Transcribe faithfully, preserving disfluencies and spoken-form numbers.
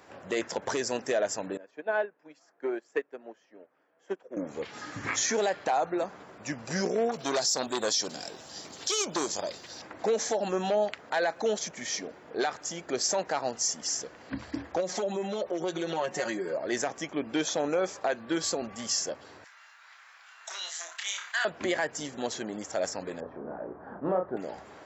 d'être présentée à l'Assemblée nationale, puisque cette motion se trouve sur la table du bureau de l'Assemblée nationale, qui devrait, conformément à la Constitution, l'article cent quarante-six, conformément au règlement intérieur, les articles deux cent neuf à deux cent dix, convoquer impérativement ce ministre à l'Assemblée nationale. Maintenant,